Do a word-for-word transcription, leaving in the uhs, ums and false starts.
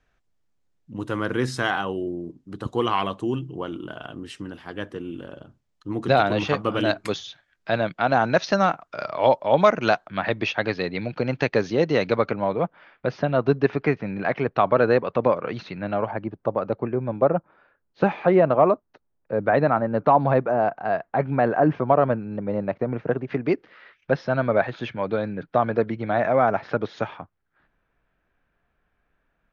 متمرسة او بتاكلها على طول، ولا مش من الحاجات اللي ممكن لا انا تكون شايف، محببة انا ليك؟ بص، انا انا عن نفسي انا ع- عمر لا ما احبش حاجه زي دي. ممكن انت كزياد يعجبك الموضوع، بس انا ضد فكره ان الاكل بتاع بره ده يبقى طبق رئيسي، ان انا اروح اجيب الطبق ده كل يوم من بره. صحيا غلط. آه، بعيدا عن ان طعمه هيبقى آه، اجمل الف مره من من انك تعمل الفراخ دي في البيت. بس انا ما بحسش موضوع ان الطعم ده بيجي معايا قوي على حساب الصحه.